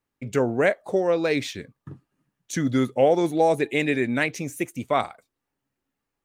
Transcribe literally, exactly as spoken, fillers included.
direct correlation to those all those laws that ended in nineteen sixty-five.